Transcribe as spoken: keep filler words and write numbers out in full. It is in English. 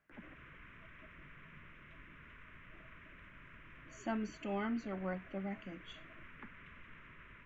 Some storms are worth the wreckage.